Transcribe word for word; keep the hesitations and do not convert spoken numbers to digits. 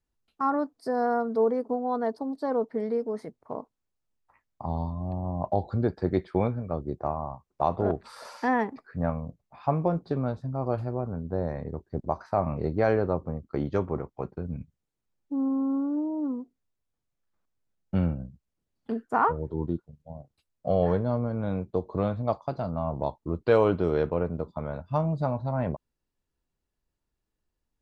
하루쯤 놀이공원을 통째로 빌리고 싶어. 아, 어, 근데 되게 좋은 생각이다. 응, 나도 응, 그냥 한 번쯤은 생각을 해봤는데, 이렇게 막상 얘기하려다 보니까 잊어버렸거든. 음, 음, 진짜? 어, 놀이공원. 어, 왜냐하면은 또 그런 생각 하잖아. 막 롯데월드, 에버랜드 가면 항상 사람이